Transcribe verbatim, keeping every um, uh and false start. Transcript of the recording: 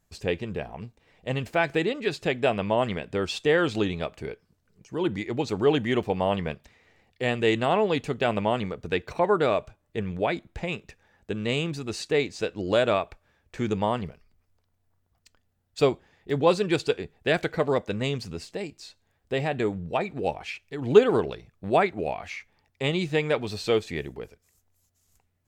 was taken down. And in fact, they didn't just take down the monument. There are stairs leading up to it. It's really be- it was a really beautiful monument. And they not only took down the monument, but they covered up in white paint the names of the states that led up to the monument. So it wasn't just, a, they have to cover up the names of the states. They had to whitewash, literally whitewash, anything that was associated with it.